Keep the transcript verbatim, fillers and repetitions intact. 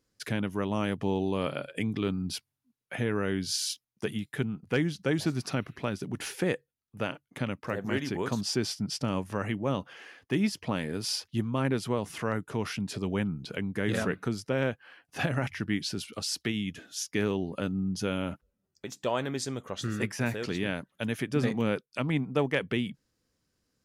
kind of reliable uh, England heroes that you couldn't. Those those are the type of players that would fit that kind of pragmatic, really consistent style very well. These players, you might as well throw caution to the wind and go yeah. for it, because their their attributes are speed, skill, and uh, it's dynamism across the mm, exactly, field, yeah. And if it doesn't it, work, I mean, they'll get beat